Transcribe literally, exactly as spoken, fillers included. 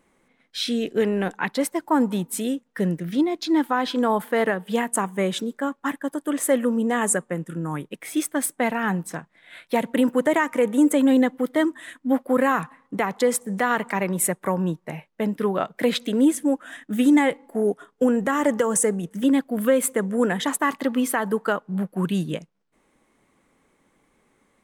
Și în aceste condiții, când vine cineva și ne oferă viața veșnică, parcă totul se luminează pentru noi. Există speranță. Iar prin puterea credinței noi ne putem bucura de acest dar care ni se promite. Pentru că creștinismul vine cu un dar deosebit, vine cu veste bună și asta ar trebui să aducă bucurie.